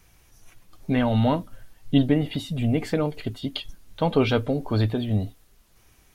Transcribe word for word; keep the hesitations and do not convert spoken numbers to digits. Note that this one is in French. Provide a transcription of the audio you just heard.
Néanmoins, il bénéficie d'une excellente critique tant au Japon qu'aux États-Unis.